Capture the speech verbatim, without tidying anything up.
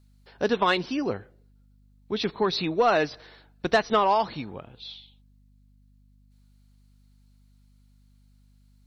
a divine healer, which of course he was, but that's not all he was.